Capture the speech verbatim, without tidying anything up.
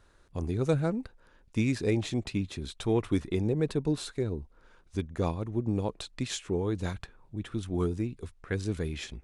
On the other hand, these ancient teachers taught with inimitable skill that God would not destroy that which was worthy of preservation.